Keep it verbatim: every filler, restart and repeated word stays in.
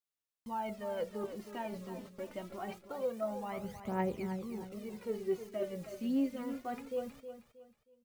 why the, the, the sky is blue, for example. I still don't know why the sky is blue. Is it because the seven seas are reflecting?